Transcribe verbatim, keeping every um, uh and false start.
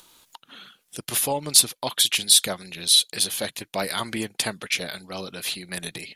The performance of oxygen scavengers is affected by ambient temperature and relative humidity.